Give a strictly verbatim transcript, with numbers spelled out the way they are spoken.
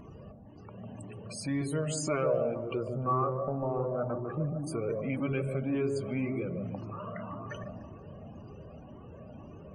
Caesar salad does not belong on a pizza, even if it is vegan.